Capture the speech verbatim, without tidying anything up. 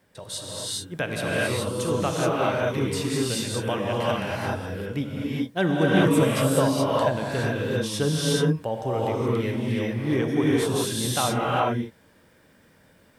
小时，一百个小时就大概会六七十分能够帮人家看牌的力。那如果你要专精到看得更深，包括了流年、流月或者是十年大运。